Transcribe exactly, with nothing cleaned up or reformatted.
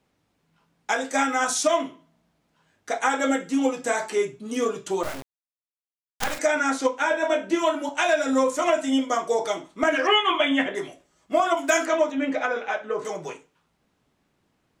alkana son ka adama dingol take niol toran alkana son adama dingol mu alala lo famati nyimban ko kan mal'un man yahdimu molum danka moti minka alal lo fam boy